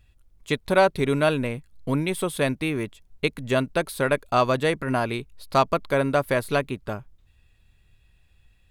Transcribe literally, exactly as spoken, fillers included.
ਚਿਥਰਾ ਥਿਰੂਨਲ ਨੇ ਉੱਨੀ ਸੌ ਸੈਂਤੀ ਵਿੱਚ ਇੱਕ ਜਨਤਕ ਸੜਕ ਆਵਾਜਾਈ ਪ੍ਰਣਾਲੀ ਸਥਾਪਤ ਕਰਨ ਦਾ ਫੈਸਲਾ ਕੀਤਾ।